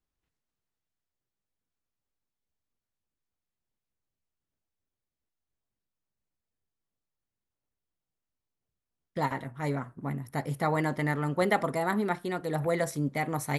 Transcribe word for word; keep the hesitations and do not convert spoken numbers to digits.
Claro, ahí va. Bueno, está, está bueno tenerlo en cuenta porque además me imagino que los vuelos internos ahí